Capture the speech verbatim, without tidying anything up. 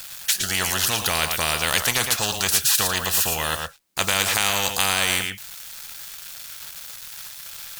the original Godfather. I think I've told this story before about how I